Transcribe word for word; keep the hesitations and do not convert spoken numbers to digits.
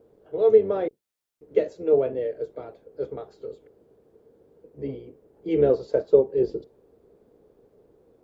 Well, I mean, mine gets nowhere near as bad as Matt's does. The emails are set up is